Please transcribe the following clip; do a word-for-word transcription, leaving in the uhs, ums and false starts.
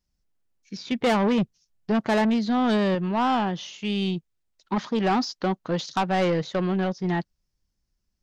C'est super, oui. Donc à la maison, euh, moi, je suis en freelance, donc euh, je travaille euh, sur mon ordinateur